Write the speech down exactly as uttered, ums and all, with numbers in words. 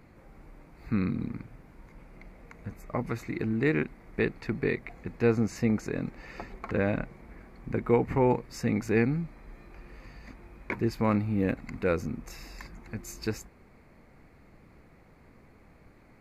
Hmm. It's obviously a little bit too big. It doesn't sink in. The the GoPro sinks in. This one here doesn't. It's just